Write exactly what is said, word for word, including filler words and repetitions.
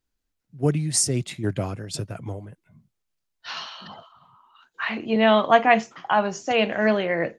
What do you say to your daughters at that moment? I, you know, like I, I was saying earlier,